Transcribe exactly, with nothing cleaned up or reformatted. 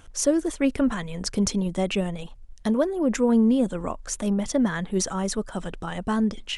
So the three companions continued their journey, and when they were drawing near the rocks they met a man whose eyes were covered by a bandage.